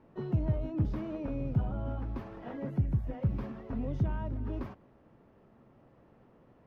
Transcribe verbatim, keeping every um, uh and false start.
هيمشي. اه انا سي السيد مش عاجبك